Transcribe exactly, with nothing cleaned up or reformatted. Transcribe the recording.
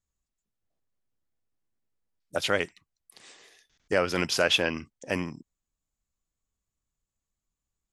That's right. Yeah, it was an obsession. And